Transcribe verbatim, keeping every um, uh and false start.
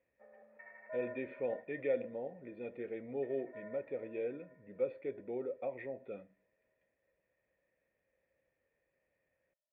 Elle défend également les intérêts moraux et matériels du basket-ball argentin.